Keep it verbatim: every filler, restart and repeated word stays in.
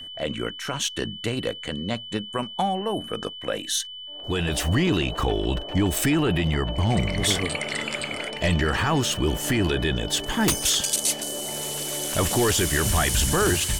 and your trusted data connected from all over the place. When it's really cold, you'll feel it in your bones, and your house will feel it in its pipes. Of course, if your pipes burst,